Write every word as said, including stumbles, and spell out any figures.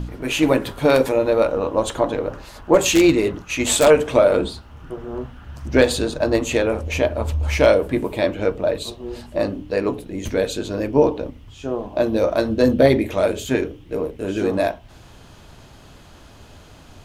but she went to Perth and I never lost contact with her. What she did, she sewed clothes, mm-hmm. dresses, and then she had a, sh a show. People came to her place, mm-hmm. and they looked at these dresses and they bought them. Sure. And, they were, and then baby clothes too. They were, they were sure. doing that.